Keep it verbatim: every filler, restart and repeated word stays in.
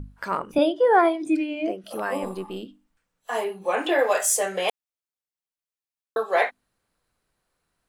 com. Thank you, IMDb. Thank you, IMDb. I wonder what Samantha...